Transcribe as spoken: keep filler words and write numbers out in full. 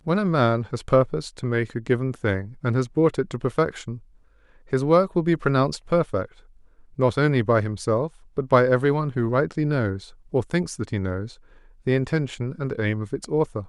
When a man has purposed to make a given thing and has brought it to perfection, his work will be pronounced perfect, not only by himself, but by everyone who rightly knows, or thinks that he knows, the intention and aim of its author.